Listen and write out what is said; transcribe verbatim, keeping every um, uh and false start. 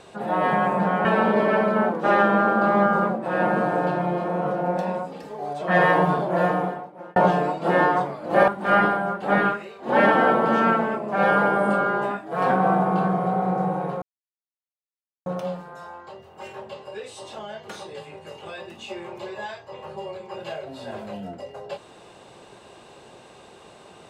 Tune without calling the notes out.